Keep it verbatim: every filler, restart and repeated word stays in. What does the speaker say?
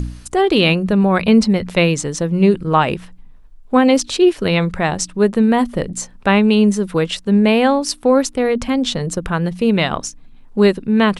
Studying the more intimate phases of newt life, one is chiefly impressed with the methods by means of which the males force their attentions upon the females, with matrimony.